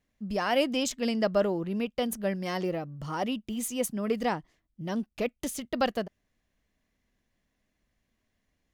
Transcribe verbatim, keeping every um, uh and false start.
ಬ್ಯಾರೆ ದೇಶ್ಗಳಿಂದ ಬರೋ ರಿಮಿಟ್ಟನ್ಸ್‌ಗಳ್ ಮ್ಯಾಲಿರ ಭಾರಿ ಟಿ.ಸಿ.ಎಸ್. ನೋಡಿದ್ರ ನಂಗ್ ಕೆಟ್ಟ್ ಸಿಟ್ ಬರ್ತದ.